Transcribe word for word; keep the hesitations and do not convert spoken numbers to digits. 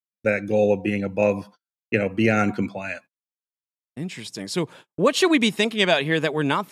that goal of being above, you know, beyond compliant. Interesting. So what should we be thinking about here that we're not